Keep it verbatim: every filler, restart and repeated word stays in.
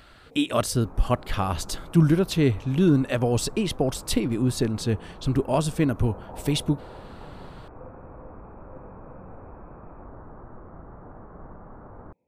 E-Oddset podcast. Du lytter til lyden af vores e-sports tv-udsendelse, som du også finder på Facebook.